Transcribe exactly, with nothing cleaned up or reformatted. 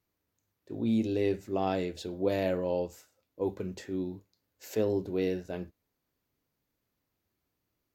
Do we live lives aware of, open to, filled with, and